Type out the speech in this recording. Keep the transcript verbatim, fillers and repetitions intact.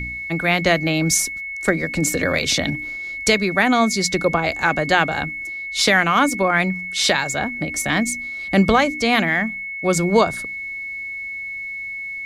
and granddad names for your consideration. Debbie Reynolds used to go by Abba Dabba. Sharon Osbourne, Shazza, makes sense. And Blythe Danner was Woof.